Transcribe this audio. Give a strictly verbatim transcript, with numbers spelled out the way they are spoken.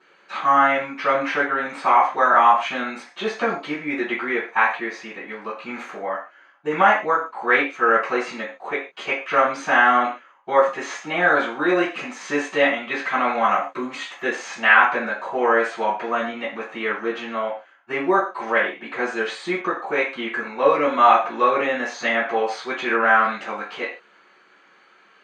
time, drum triggering software options just don't give you the degree of accuracy that you're looking for. They might work great for replacing a quick kick drum sound, or if the snare is really consistent and you just kind of want to boost the snap in the chorus while blending it with the original. They work great because they're super quick. You can load them up, load in a sample, switch it around until the kit